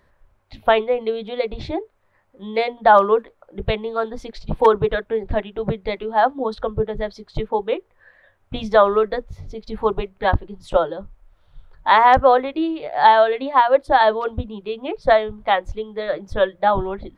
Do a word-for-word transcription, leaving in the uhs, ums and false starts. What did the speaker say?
find the individual edition, and then download depending on the sixty-four bit or thirty-two bit that you have. Most computers have sixty-four bit. Please download the sixty-four bit graphic installer. I have already I already have it, so I won't be needing it, so I am cancelling the install download